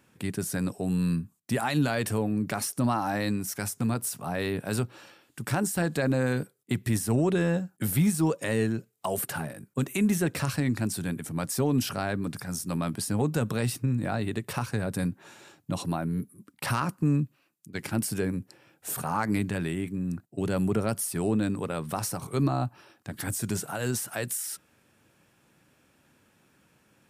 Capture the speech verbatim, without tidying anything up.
geht es denn um die Einleitung, Gast Nummer eins, Gast Nummer zwei. Also du kannst halt deine Episode visuell aufteilen. Und in diese Kacheln kannst du dann Informationen schreiben und du kannst es nochmal ein bisschen runterbrechen. Ja, jede Kachel hat dann nochmal Karten. Da kannst du dann Fragen hinterlegen oder Moderationen oder was auch immer. Dann kannst du das alles als